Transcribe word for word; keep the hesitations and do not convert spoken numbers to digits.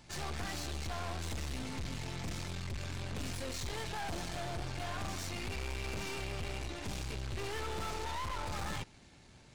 就开始找寻你最适合的表情。